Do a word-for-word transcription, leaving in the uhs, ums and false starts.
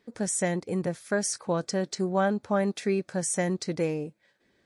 percent in the first quarter to one point three percent today.